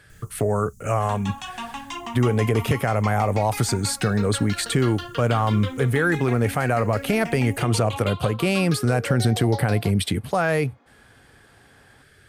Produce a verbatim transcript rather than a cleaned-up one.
for um, doing, they get a kick out of my out of offices during those weeks too. But um, invariably when they find out about camping, it comes up that I play games, and that turns into what kind of games do you play?